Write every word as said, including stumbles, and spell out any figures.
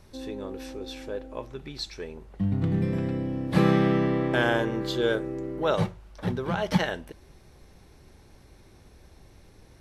finger on the first fret of the B string. And uh, well, in the right hand